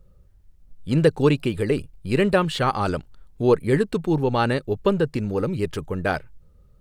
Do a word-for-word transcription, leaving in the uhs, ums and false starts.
இந்த கோரிக்கைகளை இரண்டாம் ஷா ஆலம் ஓர் எழுத்துப்பூர்வமான ஒப்பந்தத்தின் மூலம் ஏற்றுக்கொண்டார்.